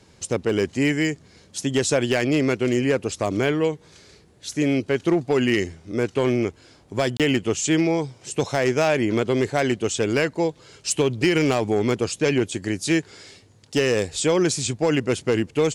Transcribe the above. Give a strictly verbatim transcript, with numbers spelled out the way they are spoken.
Στα Πελετίδη, στην Κεσαριανή με τον Ηλία το Σταμέλο, στην Πετρούπολη με τον Βαγγέλη το Σίμω, στο Χαϊδάρι με τον Μιχάλη το Σελέκο, στον Τύρναβο με τον Στέλιο Τσικριτσί και σε όλες τις υπόλοιπες περιπτώσεις